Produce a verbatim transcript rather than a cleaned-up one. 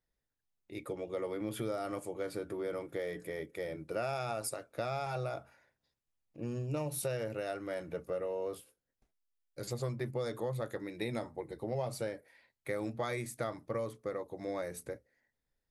Y como que los mismos ciudadanos fue que se tuvieron que, que, que entrar, sacarla. Mm, No sé realmente, pero es- esos son tipos de cosas que me indignan, porque ¿cómo va a ser que un país tan próspero como este